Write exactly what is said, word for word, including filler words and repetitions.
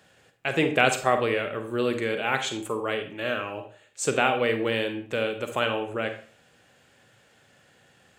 I think that's probably a, a really good action for right now. So that way when the, the final rec